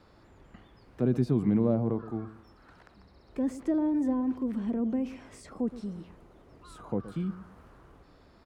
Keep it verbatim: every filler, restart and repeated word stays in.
Tady ty jsou z minulého roku. Kastelán zámku v Hrobech z Chotí. Z Chotí?